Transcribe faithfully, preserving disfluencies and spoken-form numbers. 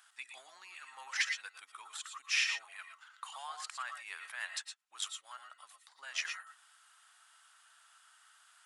The only emotion that the ghost could show him, caused by the event, was one of pleasure.